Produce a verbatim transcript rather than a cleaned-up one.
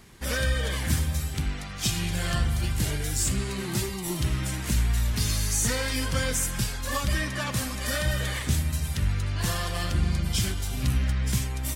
Cine ar fi crezut să iubesc cu atâta putere ca la început?